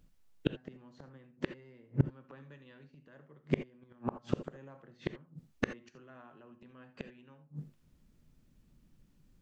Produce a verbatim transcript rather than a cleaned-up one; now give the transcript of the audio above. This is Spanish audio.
Lastimosamente no me pueden venir a visitar porque mi mamá sufre de la presión. De hecho, la, la última vez que vino